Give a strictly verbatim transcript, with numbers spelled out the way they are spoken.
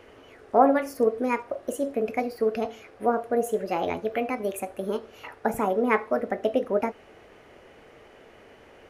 All over suit में आपको इसी प्रिंट का जो सूट है वो आपको रिसीव हो जाएगा। ये प्रिंट आप देख सकते हैं और साइड में आपको दुपट्टे पे गोटा